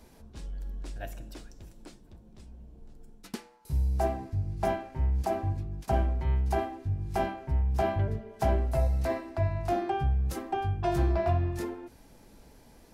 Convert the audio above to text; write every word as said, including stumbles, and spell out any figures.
Let's get to it.